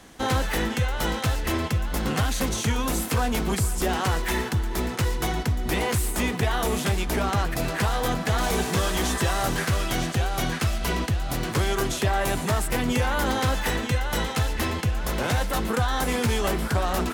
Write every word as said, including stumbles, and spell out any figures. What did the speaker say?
Наши чувства не пустяк, без тебя уже никак. Холодает, но ништяк, выручает нас коньяк. Это правильный лайфхак.